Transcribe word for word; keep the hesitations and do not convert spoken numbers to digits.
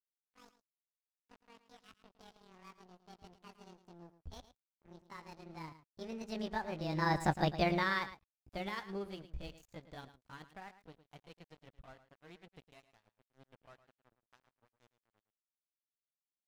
Even the Jimmy Butler deal and all that stuff, like they're not, they're not moving picks to dump contracts, which I think is a departure, or even to get guys, it's a departure from